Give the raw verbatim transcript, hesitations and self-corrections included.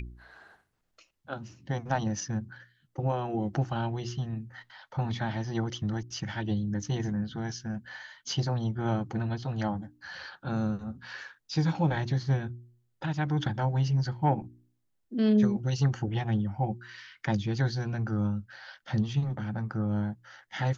嗯，对，那也是。不过我不发微信朋友圈还是有挺多其他原因的，这也只能说是其中一个不那么重要的。嗯，其实后来就是大家都转到微信之后，就嗯。微信普遍了以后，感觉就是那个腾讯把那个开